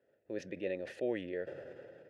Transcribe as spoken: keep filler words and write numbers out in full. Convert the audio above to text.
who is beginning a four-year